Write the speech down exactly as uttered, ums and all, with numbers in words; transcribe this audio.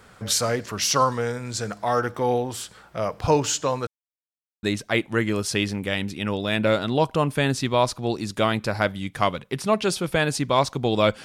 website for sermons and articles, uh, posts on the these eight regular season games in Orlando, and Locked On Fantasy Basketball is going to have you covered. It's not just for fantasy basketball, though.